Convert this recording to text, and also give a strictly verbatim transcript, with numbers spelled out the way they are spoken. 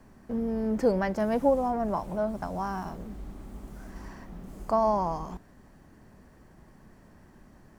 ถึงมันจะไม่พูดว่ามันบอกเลิกแต่ว่าก็